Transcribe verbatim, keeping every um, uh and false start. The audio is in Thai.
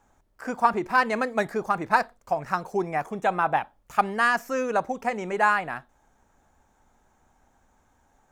คือความผิดพลาดเนี้ยมันมันคือความผิดพลาดของทางคุณไงคุณจะมาแบบทำหน้าซื่อแล้วพูดแค่นี้ไม่ได้นะ